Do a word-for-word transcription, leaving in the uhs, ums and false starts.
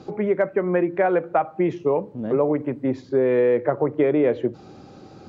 Πήγε κάποια μερικά λεπτά πίσω, ναι. λόγω και της ε, κακοκαιρίας